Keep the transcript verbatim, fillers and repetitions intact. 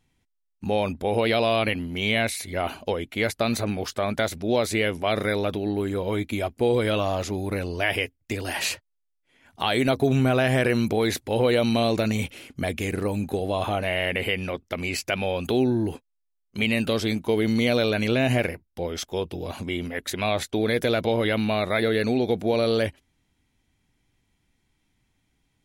Mä oon pohojalainen mies ja oikeastansa musta on tässä vuosien varrella tullut jo oikea pohjalaasuuren lähettiläs. Aina kun mä lähden pois Pohjanmaalta, niin mä kerron kovahan äänehen, otta mistä mä oon tullut. Minen tosin kovin mielelläni lähde pois kotua. Viimeksi mä astuun Etelä-Pohjanmaan rajojen ulkopuolelle.